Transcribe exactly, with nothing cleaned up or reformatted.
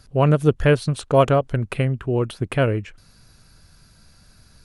One of the peasants got up and came towards the carriage.